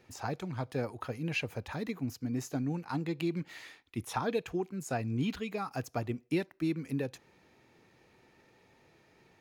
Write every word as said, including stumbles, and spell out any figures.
Zeitung hat der ukrainische Verteidigungsminister nun angegeben, die Zahl der Toten sei niedriger als bei dem Erdbeben in der Türkei.